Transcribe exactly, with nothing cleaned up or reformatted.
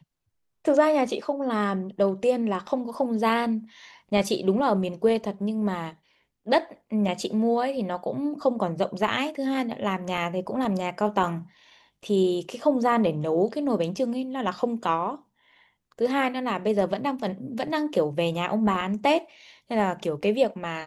Thực ra nhà chị không làm, đầu tiên là không có không gian. Nhà chị đúng là ở miền quê thật nhưng mà đất nhà chị mua ấy thì nó cũng không còn rộng rãi. Thứ hai là làm nhà thì cũng làm nhà cao tầng. Thì cái không gian để nấu cái nồi bánh chưng ấy nó là không có. Thứ hai nữa là bây giờ vẫn đang vẫn vẫn đang kiểu về nhà ông bà ăn Tết, nên là kiểu cái việc mà